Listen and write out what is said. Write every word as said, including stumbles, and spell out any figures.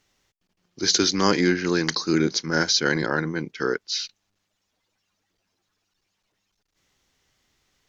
This does not usually include its masts or any armament turrets.